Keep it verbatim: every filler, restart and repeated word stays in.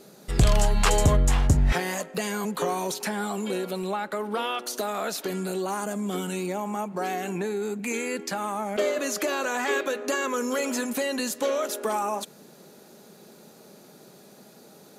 No more hat down, cross town, living like a rock star. Spend a lot of money on my brand new guitar. Baby's got a habit, diamond rings and Fendi sports bras.